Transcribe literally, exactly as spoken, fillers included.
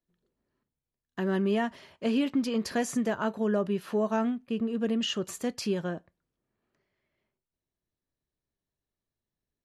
Einmal mehr erhielten die Interessen der Agrolobby Vorrang gegenüber dem Schutz der Tiere.